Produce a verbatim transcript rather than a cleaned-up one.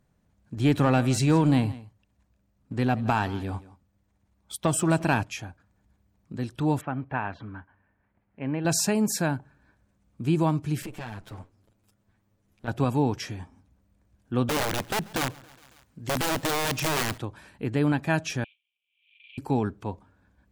Dietro alla visione dell'abbaglio sto sulla traccia del tuo fantasma e nell'assenza vivo amplificato. La tua voce, l'odore, tutto diventa immaginato ed è una caccia di colpo